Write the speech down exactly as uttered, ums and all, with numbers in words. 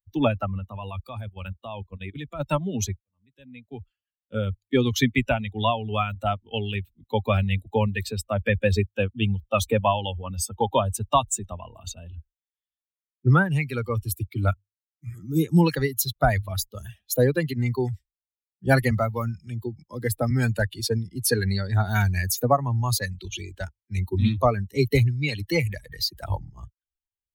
tulee tämmöinen tavallaan kahden vuoden tauko, niin ylipäätään muusikkona, miten niin kuin, joutuiko siinä pitää niin kuin lauluääntä, Olli koko ajan niin kuin kondiksessa tai Pepe sitten vinguttaa Skeba olohuoneessa koko ajan, että se tatsi tavallaan säilyy? No mä en henkilökohtaisesti kyllä, mulla kävi itse asiassa päinvastoin. Sitä jotenkin niin kuin jälkeenpäin voin niin kuin oikeastaan myöntääkin sen itselleni jo ihan ääneen, että sitä varmaan masentui siitä niin, kuin mm. niin paljon, että ei tehnyt mieli tehdä edes sitä hommaa.